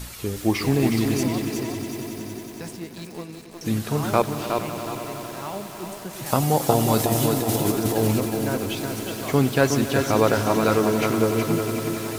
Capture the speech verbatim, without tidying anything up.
wo Schule im Wissen, dass wir ihm زینتون خبر اما آمادگی اونا نداشتن، چون کسی که خبر حمله رو بهشون داده بود